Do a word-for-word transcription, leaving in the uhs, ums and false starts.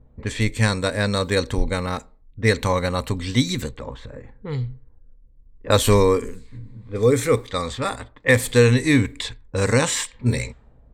Det fick hända en av deltagarna, deltagarna tog livet av sig. Mm. Alltså, det var ju fruktansvärt. Efter en utröstning